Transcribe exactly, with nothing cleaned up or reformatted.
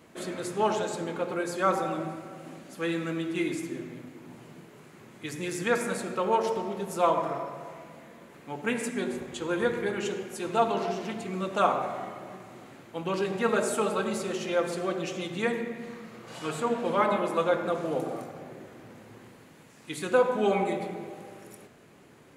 Всеми сложностями, которые связаны с военными действиями, и с неизвестностью того, что будет завтра. Но, в принципе, человек, верующий, всегда должен жить именно так. Он должен делать все зависящее в сегодняшний день, но все упование возлагать на Бога. И всегда помнить,